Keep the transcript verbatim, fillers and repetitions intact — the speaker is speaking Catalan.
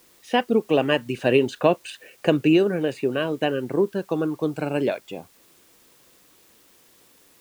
S'ha proclamat diferents cops campiona nacional tant en ruta com en contrarellotge.